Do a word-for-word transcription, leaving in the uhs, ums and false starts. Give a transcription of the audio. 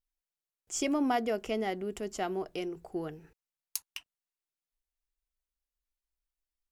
Chiemo ma Jo-Kenya duto chamo en kuon.